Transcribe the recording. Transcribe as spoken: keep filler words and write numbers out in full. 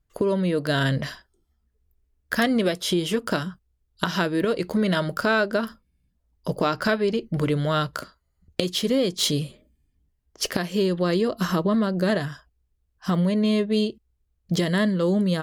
kuri omu Uganda kandi nibakiijuka aha biro ikumi na mukaaga okwa kabiri buri mwaka. Ekiro eki kikaheebwayo ahabw'amagara hamwe n'ebi Janani Luwum